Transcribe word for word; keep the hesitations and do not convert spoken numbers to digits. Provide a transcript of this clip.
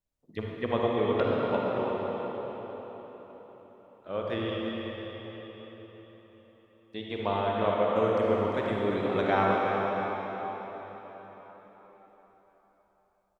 Nhưng nhưng mà con người vô tình nó vẫn đúng hông? Ờ, thì thì nhưng mà nhưng mà bên đôi nhưng mà vẫn có nhiều người, gọi là, gà lắm.